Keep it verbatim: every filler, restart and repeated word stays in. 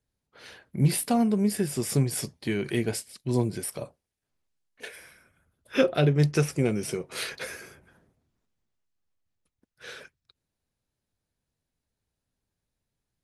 ミスターミセス・スミスっていう映画しご存知ですか？あれめっちゃ好きなんですよ。